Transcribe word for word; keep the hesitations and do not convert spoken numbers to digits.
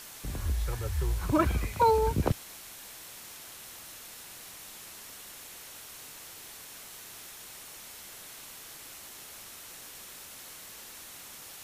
Sur bateau. Ouais.